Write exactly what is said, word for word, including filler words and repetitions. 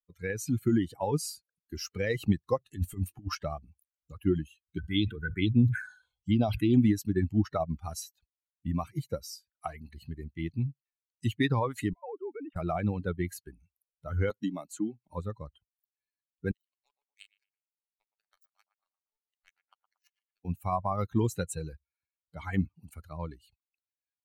Das Rätsel fülle ich aus. Gespräch mit Gott in fünf Buchstaben. Natürlich Gebet oder Beten, je nachdem, wie es mit den Buchstaben passt. Wie mache ich das eigentlich mit dem Beten? Ich bete häufig im Auto, wenn ich alleine unterwegs bin. Da hört niemand zu, außer Gott. Wenn unfahrbare Klosterzelle, geheim und vertraulich.